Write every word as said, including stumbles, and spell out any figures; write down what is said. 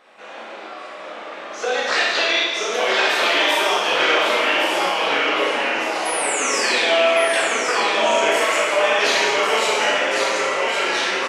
Ça allait très très vite. C'est un peu plus